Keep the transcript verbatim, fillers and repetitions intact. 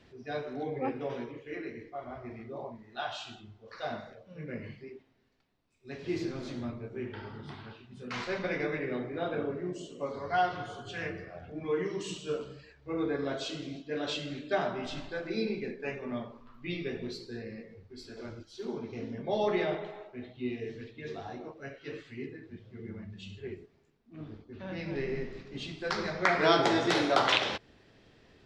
questi altri uomini e donne di fede che fanno anche dei doni, dei lasciti importanti, altrimenti le chiese non si manterrebbero così. Bisogna sempre capire che al di là dello ius patronatus c'è uno ius proprio della, della civiltà dei cittadini che tengono vive queste, queste tradizioni, che è memoria per chi è, per chi è laico, per chi è fede, per chi ovviamente ci crede. Quindi i cittadini ancora... Grazie Sindaco.